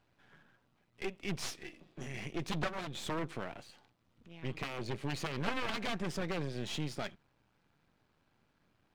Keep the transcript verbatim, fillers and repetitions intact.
it, it's it, it's a double-edged sword for us. Yeah. Because if we say, no, no, I got this, I got this, and she's like,